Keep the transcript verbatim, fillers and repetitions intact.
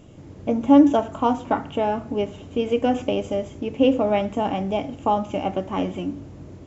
in terms of cost structure with physical spaces you pay for rental and that forms your advertising